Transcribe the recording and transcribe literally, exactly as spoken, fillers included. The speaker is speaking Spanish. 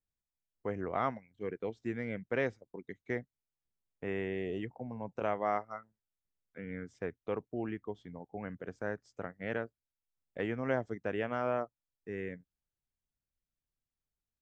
pues lo aman, sobre todo si tienen empresa, porque es que eh, ellos como no trabajan en el sector público, sino con empresas extranjeras, a ellos no les afectaría nada, eh,